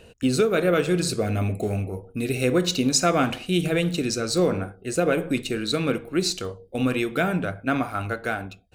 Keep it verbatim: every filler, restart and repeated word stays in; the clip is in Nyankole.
Izooba ry'abajulizi ba Namugongo niriheebwa ekitiinisa abantu haihi ab'enyikiriza zoona ez'abarikwikiririza omuri Kristo omuri Uganda n'amahanga agandi.